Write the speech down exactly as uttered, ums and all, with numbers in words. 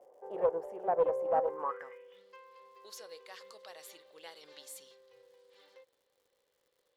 y reducir la velocidad en moto. Uso de casco para circular en bici.